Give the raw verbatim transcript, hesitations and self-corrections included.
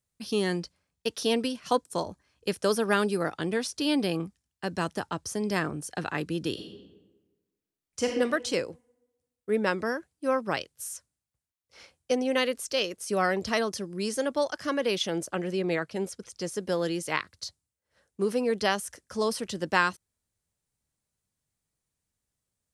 hand, it can be helpful if those around you are understanding about the ups and downs of I B D. Tip number two, remember your rights. In the United States, you are entitled to reasonable accommodations under the Americans with Disabilities Act. Moving your desk closer to the bathroom